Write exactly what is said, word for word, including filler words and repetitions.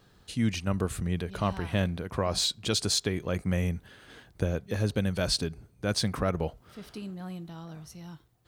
huge number for me to yeah. comprehend across just a state like Maine that has been invested. That's incredible. fifteen million dollars, yeah.